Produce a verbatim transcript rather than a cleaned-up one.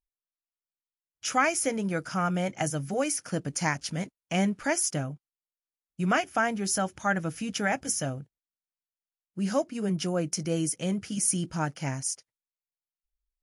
Try sending your comment as a voice clip attachment, and presto, you might find yourself part of a future episode. We hope you enjoyed today's N P C podcast.